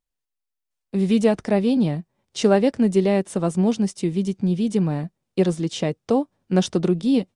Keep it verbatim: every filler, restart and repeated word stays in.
В виде откровения человек наделяется возможностью видеть невидимое и различать то, на что другие